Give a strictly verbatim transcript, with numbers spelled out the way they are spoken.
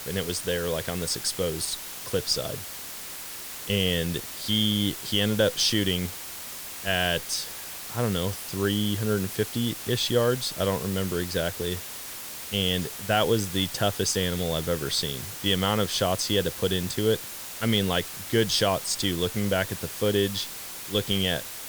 and it was there like on this exposed cliffside. And he he ended up shooting at, I don't know, three hundred fifty-ish yards. I don't remember exactly. And that was the toughest animal I've ever seen. The amount of shots he had to put into it, I mean, like, good shots too. Looking back at the footage, looking at